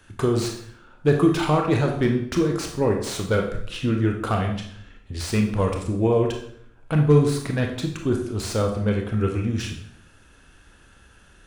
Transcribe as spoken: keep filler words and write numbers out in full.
because there could hardly have been two exploits of their peculiar kind in the same part of the world, and both connected with the South American Revolution.